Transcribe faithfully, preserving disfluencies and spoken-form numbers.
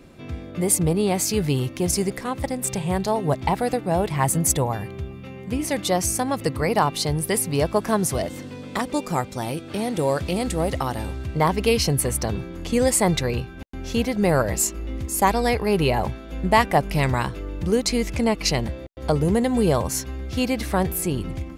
This mini S U V gives you the confidence to handle whatever the road has in store. These are just some of the great options this vehicle comes with: Apple CarPlay and or Android Auto, navigation system, keyless entry, heated mirrors, satellite radio, backup camera, Bluetooth connection, aluminum wheels, heated front seat,